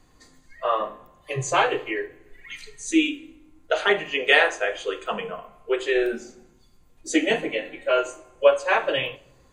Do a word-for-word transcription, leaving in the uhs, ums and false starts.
Um, inside of here, you can see the hydrogen gas actually coming on, which is significant because what's happening